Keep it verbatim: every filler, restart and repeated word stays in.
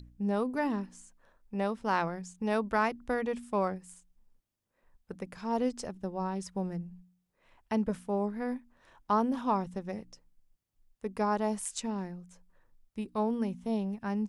No grass, no flowers, no bright birded forest, but the cottage of the wise woman, and before her, on the hearth of it, the goddess child, the only thing unchanged.